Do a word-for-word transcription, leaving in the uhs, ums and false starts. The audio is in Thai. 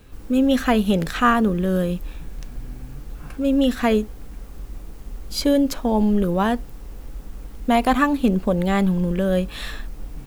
ไม่มีใครเห็นค่าหนูเลยไม่มีใครชื่นชมหรือว่าแม้กระทั่งเห็นผลงานของหนูเลย